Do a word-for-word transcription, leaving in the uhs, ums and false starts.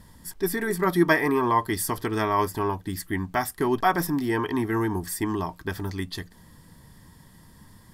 This video is brought to you by AnyUnlock, a software that allows you to unlock the screen passcode, bypass M D M, and even remove SIM lock. Definitely check.